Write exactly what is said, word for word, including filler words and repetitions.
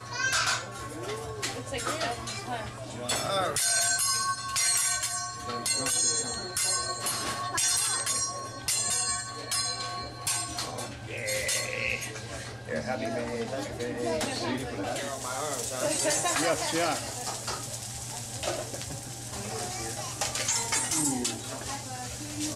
Looks like that. Wow. Okay. Here, happy face, happy face. You put that on my arms, huh? Yes, yeah.